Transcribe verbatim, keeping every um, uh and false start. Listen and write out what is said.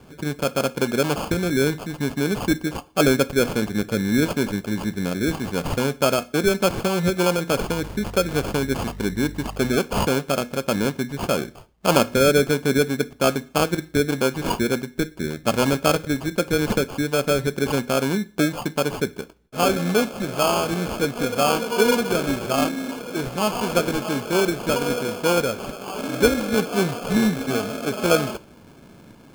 para programas semelhantes nos municípios, além da criação de mecanismos, inclusive na legislação, para orientação, regulamentação e fiscalização desses produtos como opção para tratamento de saúde. A matéria é de autoria do deputado Padre Pedro Baldesteira, do P T. O parlamentar acredita que a iniciativa vai representar um impulso para o setor. Vai motivar, incentivar, organizar os nossos agricultores e agricultoras, dando possível,